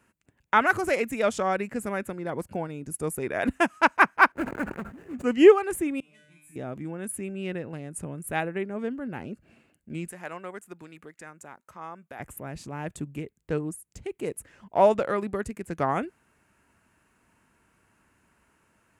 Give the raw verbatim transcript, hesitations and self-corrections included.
I'm not going to say A T L Shawty because somebody told me that was corny to still say that. So if you want to see me, yeah, if you want to see me in Atlanta on Saturday, November ninth, you need to head on over to the boonie breakdown dot com backslash live to get those tickets. All the early bird tickets are gone.